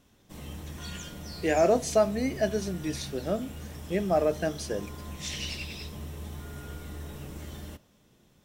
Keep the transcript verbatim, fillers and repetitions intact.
Yeɛreḍ Sami ad asen-d-yessefhem i meṛṛa tamsalt.